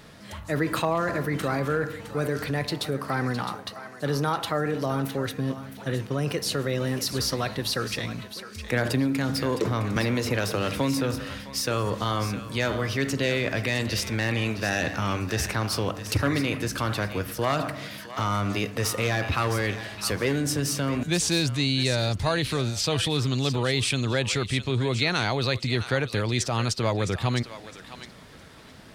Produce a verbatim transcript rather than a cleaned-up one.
Every car, every driver, whether connected to a crime or not. That is not targeted law enforcement. That is blanket surveillance with selective searching. Good afternoon, Council. Um, my name is Girasol Alfonso. So, um, yeah, we're here today, again, just demanding that um, this council terminate this contract with Flock, um, the, this A I-powered surveillance system. This is the uh, Party for Socialism and Liberation, the red shirt people who, again, I always like to give credit. They're at least honest about where they're coming